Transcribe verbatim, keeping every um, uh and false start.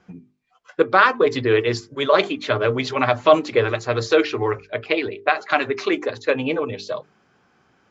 The bad way to do it is we like each other, we just want to have fun together, let's have a social or a, a ceilidh. That's kind of the clique that's turning in on yourself.